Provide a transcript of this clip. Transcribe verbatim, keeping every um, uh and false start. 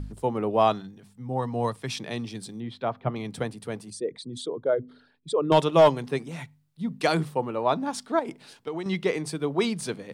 in Formula One, more and more efficient engines and new stuff coming in twenty twenty-six, and you sort of go, you sort of nod along and think, yeah, you go Formula One, that's great. But when you get into the weeds of it,